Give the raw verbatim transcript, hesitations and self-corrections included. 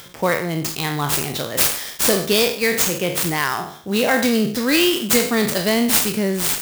Portland, and Los Angeles. So get your tickets now. We are doing three different events because